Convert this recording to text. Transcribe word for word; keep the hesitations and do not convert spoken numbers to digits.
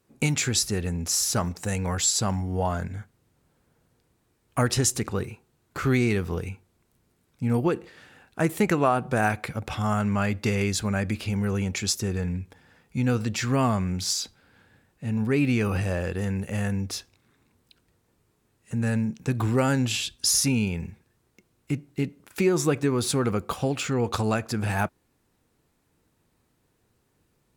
interested in something or someone artistically, creatively. You know, what I think a lot back upon my days when I became really interested in, you know, the drums and Radiohead and and and then the grunge scene. It it feels like there was sort of a cultural collective happening.